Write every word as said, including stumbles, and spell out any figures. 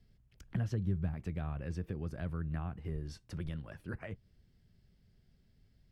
And I say give back to God as if it was ever not his to begin with, right?